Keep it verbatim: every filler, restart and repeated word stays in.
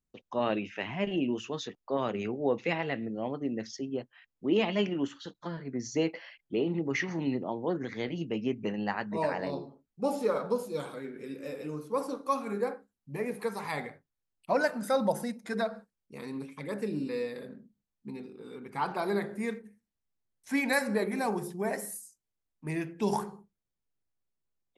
القهري، فهل الوسواس القهري هو فعلا من الامراض النفسيه؟ وايه علاج الوسواس القهري بالذات؟ لاني بشوفه من الامراض الغريبه جدا اللي عدت اه عليا. اه بص يا بص يا حبيبي، ال- ال- الوسواس القهري ده بيجي في كذا حاجه. هقول لك مثال بسيط كده، يعني من الحاجات اللي من ال- اللي بتعدي علينا كتير. في ناس بيجي لها وسواس من التخن.